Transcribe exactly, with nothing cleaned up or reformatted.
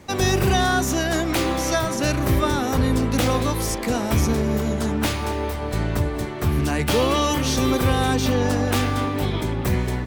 My razem za zerwanym drogowskazem, w najgorszym razie